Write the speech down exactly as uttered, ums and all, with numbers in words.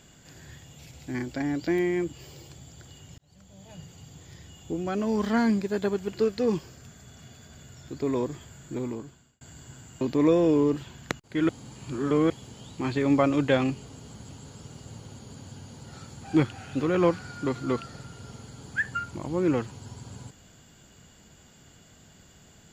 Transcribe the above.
Tet. Umpan orang kita dapat betul tuh. Tutulur, lulur. Tutulur. Kilo lur. Masih umpan udang. Duh, entule lur. Duh, duh. Apa iki lur?